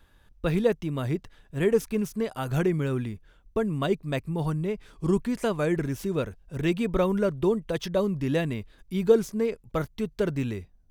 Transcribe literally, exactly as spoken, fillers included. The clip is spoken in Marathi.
पहिल्या तिमाहीत रेडस्कीन्सने आघाडी मिळवली, पण माइक मॅकमोहनने रूकीचा वाईड रिसिव्हर रेगी ब्राऊनला दोन टचडाउन दिल्याने ईगल्सने प्रत्युत्तर दिले.